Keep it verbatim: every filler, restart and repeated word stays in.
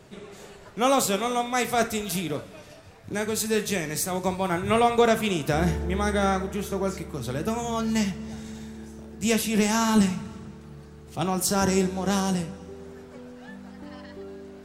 Non lo so, non l'ho mai fatto in giro. Una cosa del genere, stavo componendo. Non l'ho ancora finita, eh. Mi manca giusto qualche cosa. Le donne, dieci reale, fanno alzare il morale.